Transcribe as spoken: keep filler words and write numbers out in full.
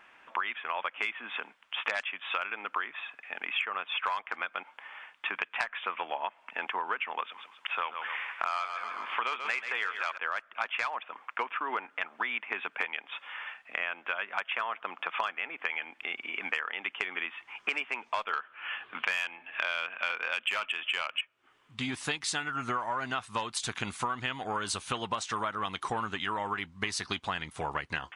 briefs and all the cases and statutes cited in the briefs, and he's shown a strong commitment to the text of the law and to originalism. So uh, for those naysayers out there, I, I challenge them. Go through and, and read his opinions. And uh, I challenge them to find anything in, in there indicating that he's anything other than uh, a, a judge's judge. Do you think, Senator, there are enough votes to confirm him, or is a filibuster right around the corner that you're already basically planning for right now?